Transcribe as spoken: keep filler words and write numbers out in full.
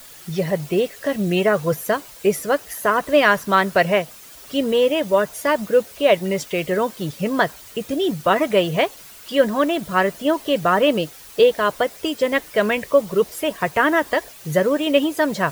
यह देखकर मेरा गुस्सा इस वक्त सातवें आसमान पर है कि मेरे व्हाट्सएप ग्रुप के एडमिनिस्ट्रेटरों की हिम्मत इतनी बढ़ गई है कि उन्होंने भारतीयों के बारे में एक आपत्तिजनक कमेंट को ग्रुप से हटाना तक जरूरी नहीं समझा।